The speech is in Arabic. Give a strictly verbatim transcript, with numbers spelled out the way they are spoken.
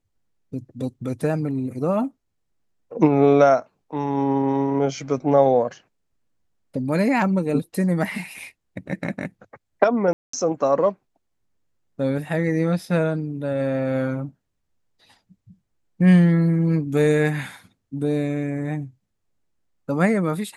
بت بت بتعمل إضاءة؟ لا. مم، مش بتنور. طب ما ليه يا عم غلبتني معاك؟ كمل بس انت قربت. طب الحاجة دي مثلا آه، مم، ب ب طب هي ما فيش